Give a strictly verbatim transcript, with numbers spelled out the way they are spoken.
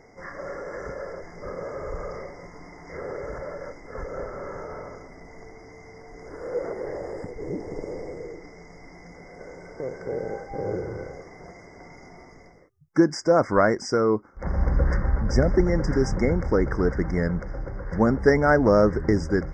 Good stuff, right? So, jumping into this gameplay clip again, one thing I love is that